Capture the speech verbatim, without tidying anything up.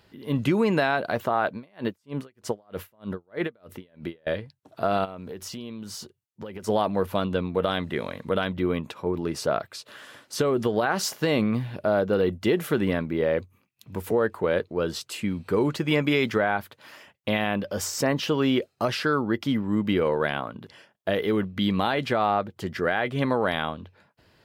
in doing that, I thought, man, it seems like it's a lot of fun to write about the N B A. Um, it seems like it's a lot more fun than what I'm doing. What I'm doing totally sucks. So the last thing uh, that I did for the N B A before I quit was to go to the N B A draft and essentially usher Ricky Rubio around. Uh, it would be my job to drag him around,